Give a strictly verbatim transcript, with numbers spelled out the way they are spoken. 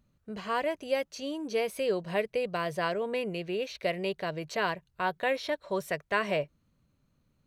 भारत या चीन जैसे उभरते बाजारों में निवेश करने का विचार आकर्षक हो सकता है।